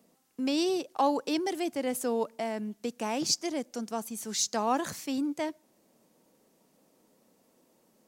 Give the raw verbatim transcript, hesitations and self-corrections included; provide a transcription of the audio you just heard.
mich auch immer wieder so ähm, begeistert und was ich so stark finde,